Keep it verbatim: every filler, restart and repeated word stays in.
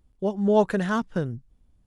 What more can happen?